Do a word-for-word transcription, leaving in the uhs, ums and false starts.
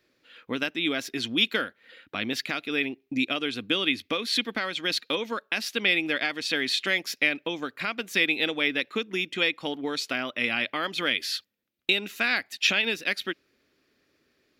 or that the U S is weaker. By miscalculating the other's abilities, both superpowers risk overestimating their adversary's strengths and overcompensating in a way that could lead to a Cold War-style A I arms race. In fact, China's expert